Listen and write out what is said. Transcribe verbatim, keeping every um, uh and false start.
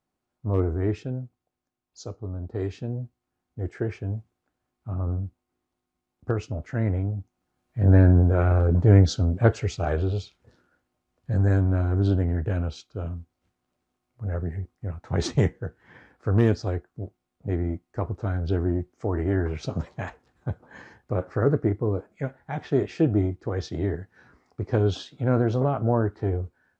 motivation, supplementation, nutrition, um, personal training, and then uh, doing some exercises, and then uh, visiting your dentist um, whenever you, you know, twice a year. For me, it's like maybe a couple times every forty years or something like that. But for other people, you know, actually it should be twice a year, because, you know, there's a lot more to